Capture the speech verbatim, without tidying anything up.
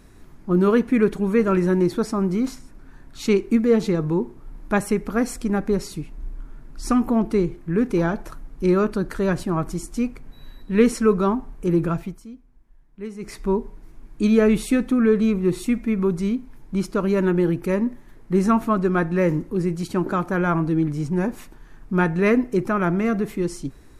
On aurait pu le trouver dans les années soixante-dix chez Hubert Géabaud, passé presque inaperçu. Sans compter le théâtre et autres créations artistiques, les slogans et les graffitis, les expos. Il y a eu surtout le livre de Sue Peabody, l'historienne américaine, Les enfants de Madeleine aux éditions Cartala en deux mille dix-neuf, Madeleine étant la mère de Furcy.